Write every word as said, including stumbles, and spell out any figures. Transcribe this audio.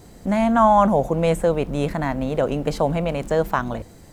แน่นอนโหคุณเมย์เซอร์วิสดีขนาดนี้เดี๋ยวอิงไปชมให้เมเนเจอร์ฟังเลย